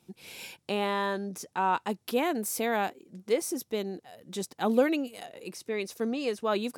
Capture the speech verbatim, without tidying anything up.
And uh, again, Sarah, this has been just a learning experience for me as well. You've